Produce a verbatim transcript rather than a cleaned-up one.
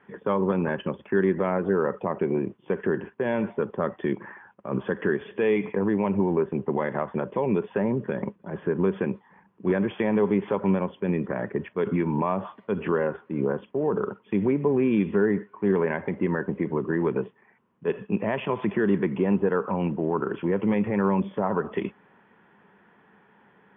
Sullivan, National Security Advisor. I've talked to the Secretary of Defense. I've talked to um, the Secretary of State, everyone who will listen to the White House. And I've told them the same thing. I said, listen, we understand there will be a supplemental spending package, but you must address the U S border. See, we believe very clearly, and I think the American people agree with us, that national security begins at our own borders. We have to maintain our own sovereignty.